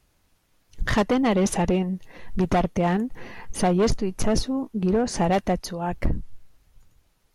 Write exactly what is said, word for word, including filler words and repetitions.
Jaten ari zaren bitartean, saihestu itzazu giro zaratatsuak.